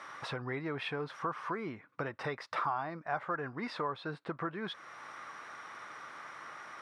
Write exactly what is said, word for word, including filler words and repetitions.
and radio shows for free, but it takes time, effort, and resources to produce.